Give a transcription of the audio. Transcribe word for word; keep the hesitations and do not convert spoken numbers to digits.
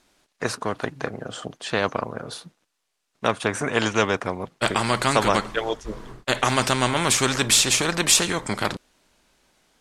Escort'a gidemiyorsun. Şey yapamıyorsun. Ne yapacaksın? Elizabeth ama. E, ama kanka Sabah bak. akşam otur. E, ama tamam ama şöyle de bir şey şöyle de bir şey yok mu kardeşim?